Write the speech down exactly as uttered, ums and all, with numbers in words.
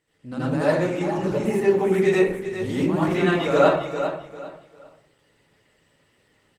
ನನ್ನ ಬ್ಯಾಗಲ್ಲಿ ಒಂದು ಹತ್ತಿ ಸೇರ್ಕೊಂಡ್ಬಿಟ್ಟಿದೆ. ಏನ್ ಮಾಡ್ಲಿ ನಾನೀಗ?